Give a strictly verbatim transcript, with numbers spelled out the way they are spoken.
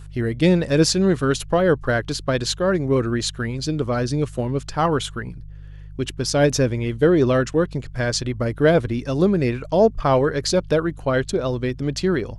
Here again, Edison reversed prior practice by discarding rotary screens and devising a form of tower screen, which besides having a very large working capacity by gravity, eliminated all power except that required to elevate the material.